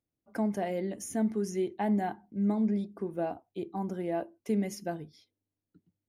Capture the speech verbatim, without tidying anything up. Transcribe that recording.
Quant à elles, s'imposaient Hana Mandlíková et Andrea Temesvári.